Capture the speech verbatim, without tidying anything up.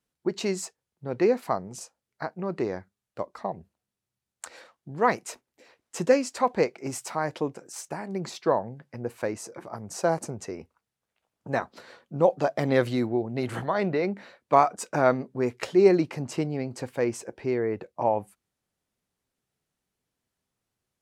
which is nordeafunds at nordea dot com. Right, today's topic is titled Standing Strong in the Face of Uncertainty. Now, not that any of you will need reminding, but um, we're clearly continuing to face a period of